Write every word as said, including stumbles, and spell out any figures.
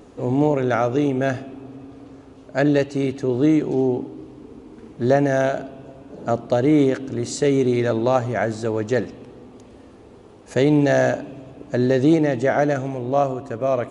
الأمور العظيمة التي تضيء لنا الطريق للسير إلى الله عز وجل، فإن الذين جعلهم الله تبارك